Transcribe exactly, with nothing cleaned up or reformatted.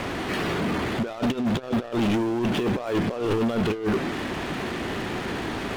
Bihar Janata Dal you ਤੇ ਭਾਜਪਾ ਦੇ ਦੋਨਾਂ ਟ੍ਰੇਡ